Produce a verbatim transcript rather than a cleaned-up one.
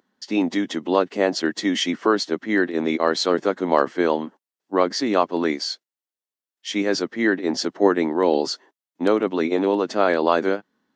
due to blood cancer too. She first appeared in the R. Sarthakumar film, Rugsiyapolis. She has appeared in supporting roles, notably in Olataya Litha,